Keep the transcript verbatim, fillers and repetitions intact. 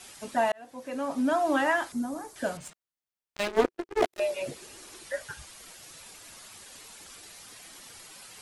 para ela, porque não, não, é, não é câncer. É muito é,